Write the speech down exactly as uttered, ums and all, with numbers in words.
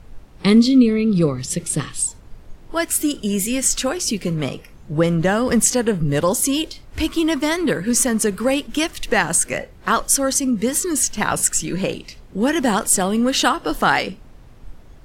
Engineering your success. What's the easiest choice you can make? Window instead of middle seat? Picking a vendor who sends a great gift basket? Outsourcing business tasks you hate? What about selling with Shopify?